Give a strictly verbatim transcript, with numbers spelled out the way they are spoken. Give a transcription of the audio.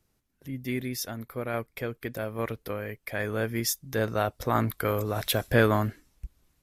Li diris ankoraŭ kelke da vortoj kaj levis de la planko la ĉapelon.